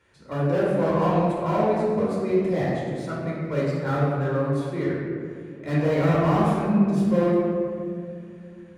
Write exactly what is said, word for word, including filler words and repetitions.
are therefore almost always closely attached to something placed out of their own sphere, and they are often disposed